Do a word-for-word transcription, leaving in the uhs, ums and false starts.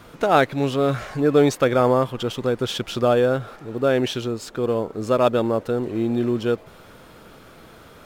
Tak, może nie do Instagrama, chociaż tutaj też się przydaje. Wydaje mi się, że skoro zarabiam na tym i inni ludzie